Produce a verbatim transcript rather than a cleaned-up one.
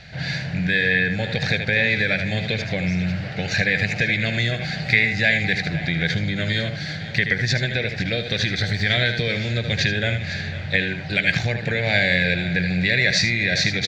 de MotoGP y de las motos con, con Jerez, este binomio que es ya indestructible, es un binomio que precisamente los pilotos y los aficionados de todo el mundo consideran el, la mejor prueba del, del mundial, y así, así lo es.